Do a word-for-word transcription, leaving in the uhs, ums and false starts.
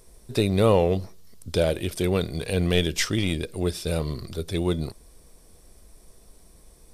They know that if they went and made a treaty with them, that they wouldn't